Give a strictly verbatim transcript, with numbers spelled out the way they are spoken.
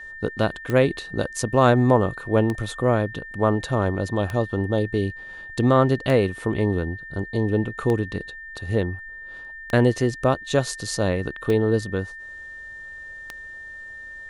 that that great, that sublime monarch, when proscribed at one time as my husband may be, demanded aid from England, and England accorded it to him. And it is but just to say that Queen Elizabeth